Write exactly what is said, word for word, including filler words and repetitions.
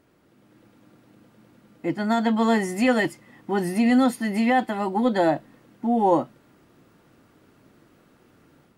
Это надо было сделать вот с девяносто девятого года по